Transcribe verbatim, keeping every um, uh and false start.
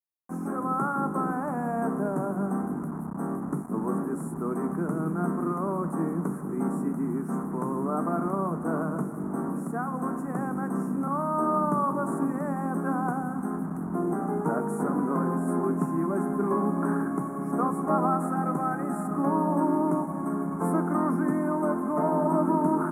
Возле столика напротив ты сидишь в полоборота, вся в луче ночного света. Так со мной случилось вдруг, что слова сорвались с губ, закружило голову.